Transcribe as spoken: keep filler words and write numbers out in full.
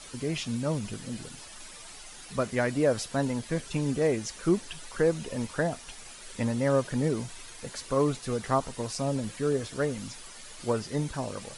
obligation known to England. But the idea of spending fifteen days cooped, cribbed, and cramped in a narrow canoe, exposed to a tropical sun and furious rains, was intolerable.